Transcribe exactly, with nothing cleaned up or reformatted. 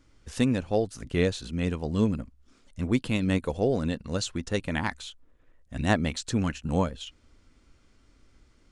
The thing that holds the gas is made of aluminum, and we can't make a hole in it unless we take an axe, and that makes too much noise.